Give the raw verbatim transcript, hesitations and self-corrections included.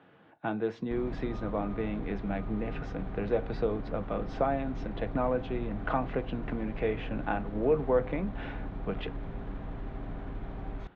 And this new season of On Being is magnificent. There's episodes about science and technology and conflict and communication and woodworking, which